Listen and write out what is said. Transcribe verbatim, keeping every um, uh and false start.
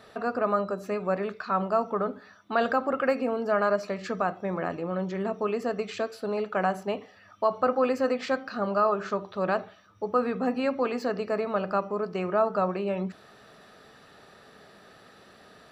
मार्ग क्रमांकचे वरील खामगावकडून मलकापूरकडे घेऊन जाणार असल्याची बातमी मिळाली, म्हणून जिल्हा पोलीस अधीक्षक सुनील कडासने व अप्पर पोलीस अधीक्षक खामगाव अशोक थोरात, उपविभागीय पोलीस अधिकारी मलकापूर देवराव गावडे यांची